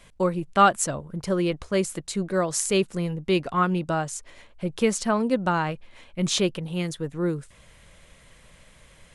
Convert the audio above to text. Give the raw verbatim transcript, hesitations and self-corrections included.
Or he thought so, until he had placed the two girls safely in the big omnibus, had kissed Helen goodbye, and shaken hands with Ruth.